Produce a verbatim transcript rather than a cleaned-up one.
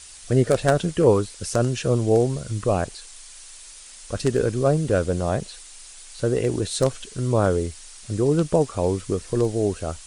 When he got out of doors, the sun shone warm and bright, but it had rained overnight, so that it was soft and miry, and all the bog holes were full of water.